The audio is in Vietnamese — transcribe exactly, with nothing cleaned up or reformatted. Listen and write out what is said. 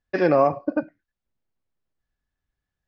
Chết rồi nó.